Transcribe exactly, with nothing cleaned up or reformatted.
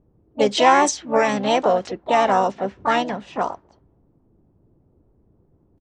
The Jazz were unable to get off a final shot.